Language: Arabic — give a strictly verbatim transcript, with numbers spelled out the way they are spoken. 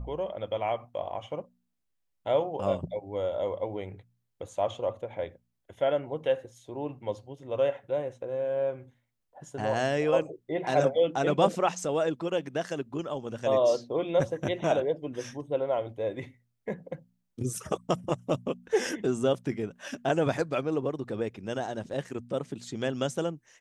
كورة أنا بلعب عشرة أو اه. أو أو أو وينج، بس عشرة أكتر حاجة. فعلا متعة السرول مظبوط اللي رايح ده، يا سلام. تحس إن هو ايوه. الله، إيه انا الحلويات، إيه انا الب... بفرح سواء الكرة دخل الجون او ما آه دخلتش. تقول لنفسك إيه الحلويات بالبسبوسة اللي أنا عملتها دي. بالظبط. بالظبط كده. انا بحب اعمل له برضه كباك، ان انا انا في اخر الطرف الشمال مثلا،